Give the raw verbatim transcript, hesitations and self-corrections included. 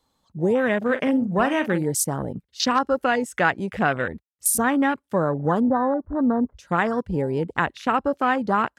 Wherever and whatever you're selling, Shopify's got you covered. Sign up for a one dollar per month trial period at shopify dot